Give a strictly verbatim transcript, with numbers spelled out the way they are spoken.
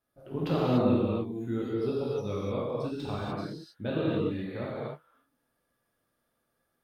Unter anderem für The Observer, The Times, Melody Maker